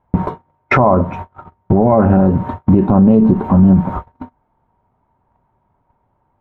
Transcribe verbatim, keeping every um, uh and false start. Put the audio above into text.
Charge. Warhead detonated on impact.